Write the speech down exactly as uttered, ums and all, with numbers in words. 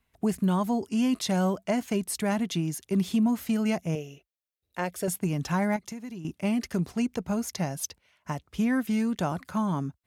with novel E H L F eight strategies in hemophilia A. Access the entire activity and complete the post-test at peerview dot com